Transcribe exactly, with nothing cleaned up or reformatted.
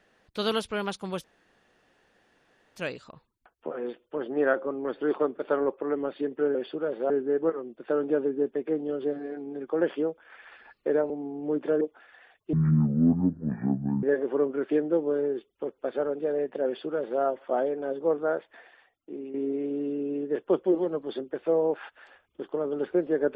todos los problemas con vuestro hijo. Pues, pues mira, con nuestro hijo empezaron los problemas siempre de lesuras, desde, bueno, empezaron ya desde pequeños en, en el colegio, era muy travieso, y ya que fueron creciendo, pues, pues pasaron ya de travesuras a faenas gordas, y después, pues bueno, pues empezó pues con la adolescencia, que